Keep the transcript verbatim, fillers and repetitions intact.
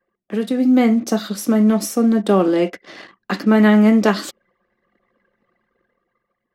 Rydw i'n mynd achos mae'n noson Nadolig ac mae'n angen dathlu